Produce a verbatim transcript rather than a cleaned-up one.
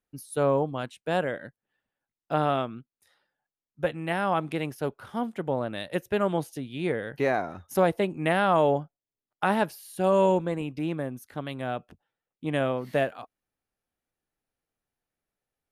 so much better. Um, but now I'm getting so comfortable in it. It's been almost a year. Yeah. So I think now I have so many demons coming up, you know, that